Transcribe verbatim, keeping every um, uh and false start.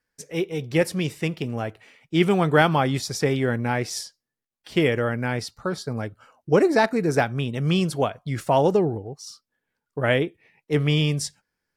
it, it gets me thinking, like, even when grandma used to say you're a nice kid or a nice person, like, what exactly does that mean? It means what? You follow the rules, right? It means